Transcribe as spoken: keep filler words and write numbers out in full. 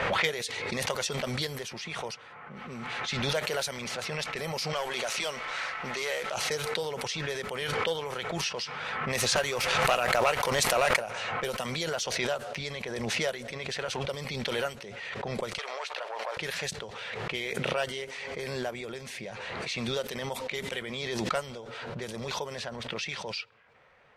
mujeres y en esta ocasión también de sus hijos. Sin duda que las administraciones tenemos una obligación de hacer todo lo posible, de poner todos los recursos necesarios para acabar con esta lacra, pero también la sociedad tiene que denunciar y tiene que ser absolutamente intolerante con cualquier muestra, con cualquier gesto que raye en la violencia. Y sin duda tenemos que prevenir educando desde muy jóvenes a nuestros hijos